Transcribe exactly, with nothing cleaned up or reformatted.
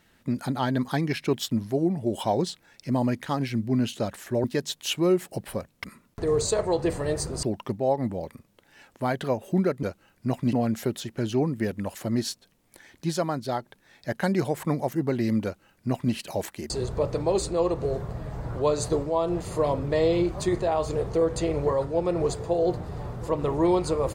an einem eingestürzten Wohnhochhaus im amerikanischen Bundesstaat Florida jetzt zwölf Opfer tot geborgen worden. Weitere Hunderte, noch nicht neunundvierzig Personen werden noch vermisst. Dieser Mann sagt, er kann die Hoffnung auf Überlebende noch nicht aufgeben. But the most notable was the one from May twenty thirteen, where a woman was pulled from the ruins of a